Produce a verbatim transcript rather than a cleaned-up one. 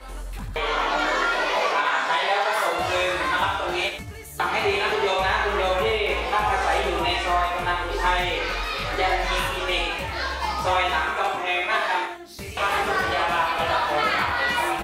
ใช้แล้วก็ส่งคืนนะครับตรงนี้ฟังให้ดีนะคุณโยมนะคุณโยมที่ท่านอาศัยอยู่ในซอยกำนันอุทัยยันมีคลินิกซอยหลังกำแพงหน้า